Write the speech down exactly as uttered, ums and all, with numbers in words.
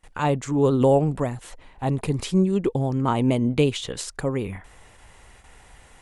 I drew a long breath and continued on my mendacious career.